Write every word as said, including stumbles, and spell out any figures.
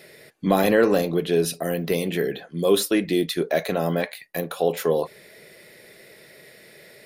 Minor languages are endangered, mostly due to economic and cultural